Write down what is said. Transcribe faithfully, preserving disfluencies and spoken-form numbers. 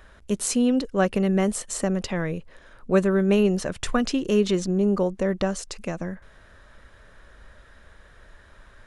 It seemed like an immense cemetery, where the remains of twenty ages mingled their dust together.